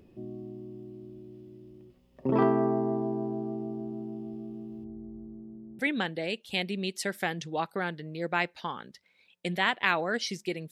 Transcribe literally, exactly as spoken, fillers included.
Every Monday, Candy meets her friend to walk around a nearby pond. In that hour, she's getting